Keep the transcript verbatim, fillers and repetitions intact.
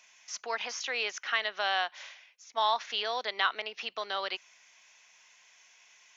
Sport history is kind of a small field and not many people know it.